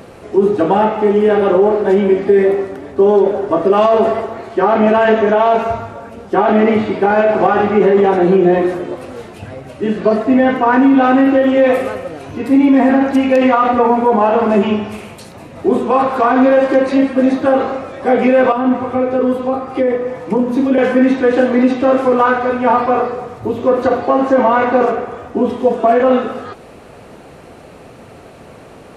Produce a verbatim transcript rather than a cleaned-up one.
उस जमात के लिए अगर वोट नहीं मिलते तो बतलाओ क्या मेरा एतराज, क्या मेरी शिकायत वाजिबी है या नहीं है। इस बस्ती में पानी लाने के लिए कितनी मेहनत की गई आप लोगों को मालूम नहीं। उस वक्त कांग्रेस के चीफ मिनिस्टर का गिरेबान पकड़कर उस वक्त के म्युनिसिपल एडमिनिस्ट्रेशन मिनिस्टर को लाकर यहाँ पर उसको चप्पल से मारकर उसको पैदल